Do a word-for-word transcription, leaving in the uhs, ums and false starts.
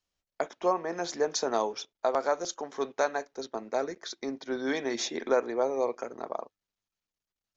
Actualment es llança nous, a vegades confrontant actes vandàlics i introduint així l'arribada del Carnaval.